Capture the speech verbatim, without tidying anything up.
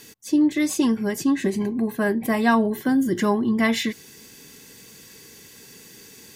亲脂性和亲水性的部分在药物分子中应该是